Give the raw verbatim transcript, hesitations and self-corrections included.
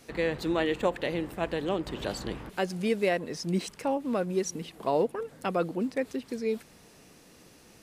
Zu meiner Tochter hin, Vater lohnt sich das nicht. Also wir werden es nicht kaufen, weil wir es nicht brauchen. Aber grundsätzlich gesehen